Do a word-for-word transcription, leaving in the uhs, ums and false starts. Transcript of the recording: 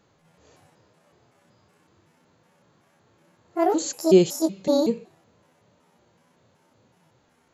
Русские хиты.